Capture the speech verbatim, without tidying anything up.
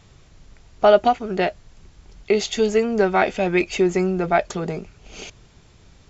but apart from that it's choosing the right fabric choosing the right clothing